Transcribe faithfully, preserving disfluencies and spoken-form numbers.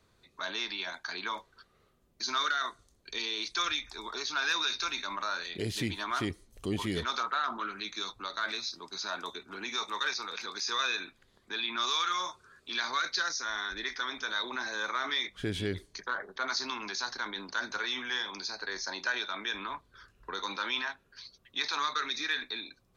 Valeria, Cariló. Es una obra eh, histórica, es una deuda histórica, en verdad, de, eh, sí, de Pinamar. Sí, coincido. Porque no tratábamos los líquidos cloacales, lo que sea, lo que, los líquidos cloacales son lo, lo que se va del, del inodoro y las bachas a, directamente a lagunas de derrame, sí, sí. Que, que están haciendo un desastre ambiental terrible, un desastre sanitario también, ¿no? Porque contamina. Y esto nos va a permitir el, el